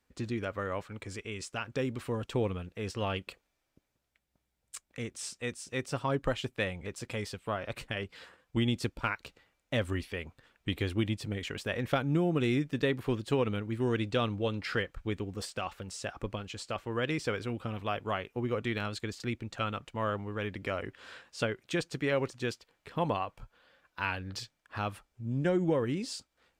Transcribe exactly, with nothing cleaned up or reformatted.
to do that very often, because it is that day before a tournament is like, it's it's it's a high pressure thing. It's a case of, right, okay, we need to pack everything because we need to make sure it's there. In fact, normally the day before the tournament, we've already done one trip with all the stuff and set up a bunch of stuff already. So it's all kind of like, right, all we got to do now is go to sleep and turn up tomorrow and we're ready to go. So just to be able to just come up and have no worries